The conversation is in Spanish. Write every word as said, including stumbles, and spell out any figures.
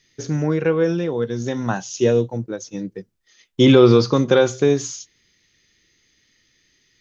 ¿Eres muy rebelde o eres demasiado complaciente? Y los dos contrastes